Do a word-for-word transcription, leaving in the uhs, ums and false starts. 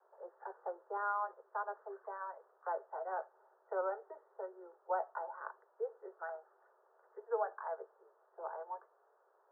It's upside down, it's not upside down, it's right side up. So let me just show you what I have. This is my, this is the one I received. So I want to